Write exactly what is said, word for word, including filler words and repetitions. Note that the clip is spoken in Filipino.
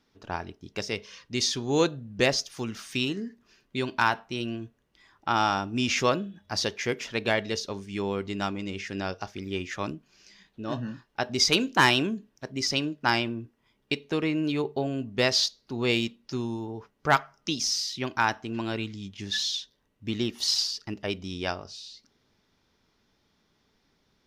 neutrality. Kasi this would best fulfill yung ating uh, mission as a church regardless of your denominational affiliation, no? Mm-hmm. At the same time, at the same time, ito rin yung best way to practice yung ating mga religious beliefs and ideals.